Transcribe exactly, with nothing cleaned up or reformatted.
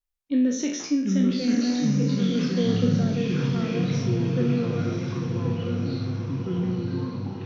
In the sixteenth century, American cities were regarded as the New World.